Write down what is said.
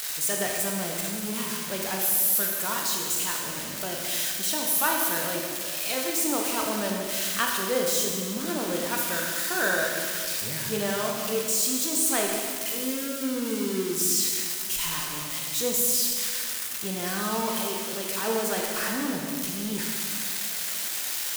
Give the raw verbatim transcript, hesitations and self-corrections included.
I said that because I'm like, oh, yeah, like I forgot she was Catwoman. But Michelle Pfeiffer, like every single Catwoman after this should model it after her. Yeah. You know, it's she just like oozed Catwoman. Just, you know, I like I was like, I want to be her.